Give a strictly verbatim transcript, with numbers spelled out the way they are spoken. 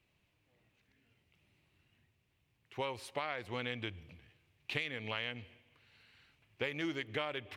Twelve spies went into Canaan land. They knew that God had